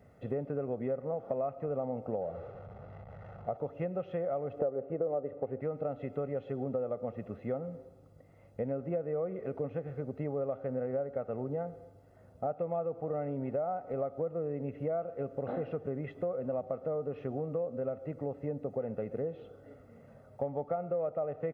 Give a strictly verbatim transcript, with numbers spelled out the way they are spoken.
Presidente del Gobierno, Palacio de la Moncloa. Acogiéndose a lo establecido en la disposición transitoria segunda de la Constitución, en el día de hoy el Consejo Ejecutivo de la Generalidad de Cataluña ha tomado por unanimidad el acuerdo de iniciar el proceso previsto en el apartado del segundo del artículo ciento cuarenta y tres, convocando a tal efecto